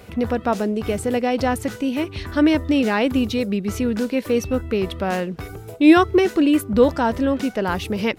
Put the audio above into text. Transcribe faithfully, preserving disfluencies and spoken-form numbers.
देखने पर पाबंदी कैसे लगाई जा सकती है, हमें अपनी राय दीजिए बीबीसी उर्दू के फेसबुक पेज पर। न्यूयॉर्क में पुलिस दो कातिलों की तलाश में है।